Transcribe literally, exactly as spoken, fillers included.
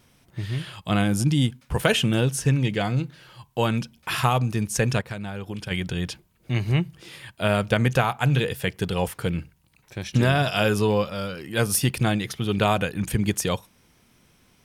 Mhm. Und dann sind die Professionals hingegangen und haben den Center-Kanal runtergedreht. Mhm. Äh, damit da andere Effekte drauf können. Verstehe. Ne? Also, äh, also hier knallen die Explosionen da, da im Film geht es ja auch